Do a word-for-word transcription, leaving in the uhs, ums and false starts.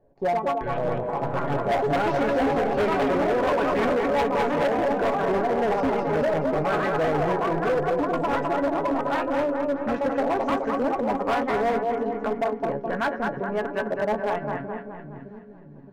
Для нас, например, для подорожания.